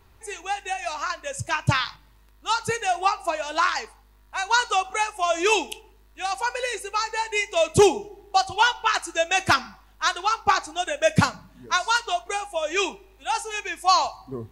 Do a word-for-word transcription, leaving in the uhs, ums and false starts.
Where there your hand they scatter. Nothing they work for your life. I want to pray for you. Your family is divided into two, but one part they make them, and one part no they make them. Yes. I want to pray for you. You don't see me before. No.